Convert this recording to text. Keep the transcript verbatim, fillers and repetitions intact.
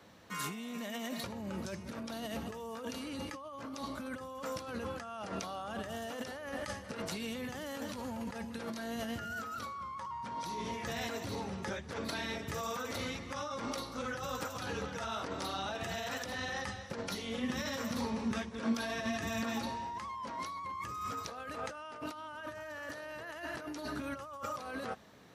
जीने घूंघट में गोरी को मुखड़ो अड़का मारे रे, जीने घूंघट में, जीने घूंघट में गोरी को मुखड़ो अड़का मारे रे, जीने घूंघट में, अड़का मारे रे मुखड़ो